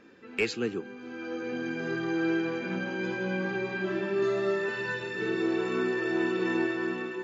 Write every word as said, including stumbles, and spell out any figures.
És la llum.